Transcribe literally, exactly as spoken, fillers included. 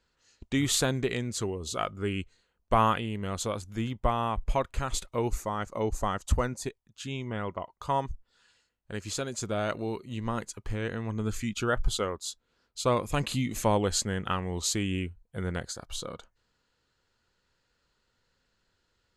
do send it in to us at the bar email. So that's the bar podcast oh five oh five twenty gmail dot com. And if you send it to there, well, you might appear in one of the future episodes. So thank you for listening, and we'll see you in the next episode.